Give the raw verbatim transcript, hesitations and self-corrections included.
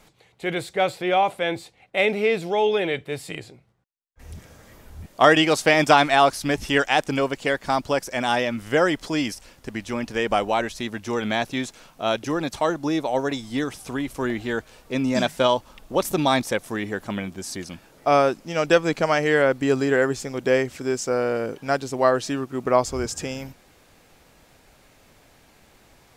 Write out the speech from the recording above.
to discuss the offense and his role in it this season. All right, Eagles fans, I'm Alex Smith here at the NovaCare Complex, and I am very pleased to be joined today by wide receiver Jordan Matthews. Uh, Jordan, it's hard to believe already year three for you here in the N F L. What's the mindset for you here coming into this season? Uh, you know, definitely come out here, uh, be a leader every single day for this, uh, not just the wide receiver group, but also this team.